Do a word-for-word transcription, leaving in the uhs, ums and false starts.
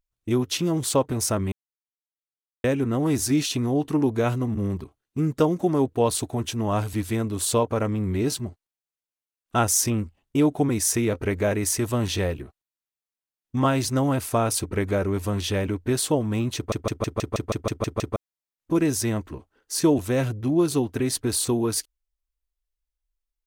Eu tinha um só pensamento. O Evangelho não existe em outro lugar no mundo, então como eu posso continuar vivendo só para mim mesmo? Assim, eu comecei a pregar esse Evangelho. Mas não é fácil pregar o Evangelho pessoalmente. Por exemplo, se houver duas ou três pessoas